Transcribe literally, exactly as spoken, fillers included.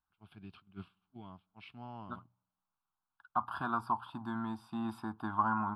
On fait des trucs de fou, hein, franchement. euh, Après la sortie de Messi, c'était vraiment